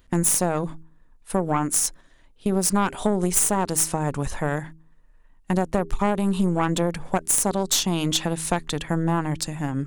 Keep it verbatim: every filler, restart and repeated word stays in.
and so, for once, he was not wholly satisfied with her, and at their parting he wondered what subtle change had affected her manner to him.